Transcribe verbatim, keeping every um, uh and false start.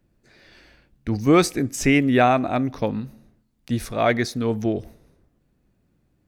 Du wirst in zehn Jahren ankommen. Die Frage ist nur, wo.